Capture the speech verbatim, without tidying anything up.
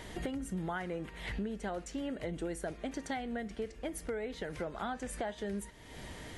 Things Mining. Meet our team, enjoy some entertainment, get inspiration from our discussions.